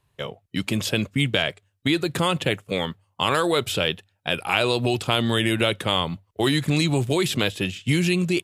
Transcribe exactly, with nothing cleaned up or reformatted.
You can send feedback via the contact form on our website at i love old time radio dot com, or you can leave a voice message using the